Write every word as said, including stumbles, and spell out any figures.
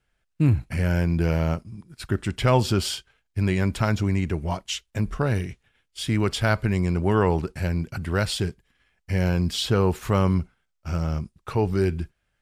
Hmm. And uh, Scripture tells us in the end times we need to watch and pray, see what's happening in the world and address it. And so from uh, COVID